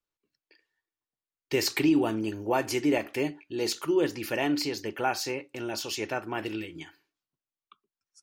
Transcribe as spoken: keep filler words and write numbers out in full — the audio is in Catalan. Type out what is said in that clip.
Descriu amb llenguatge directe les crues diferències de classe en la societat madrilenya.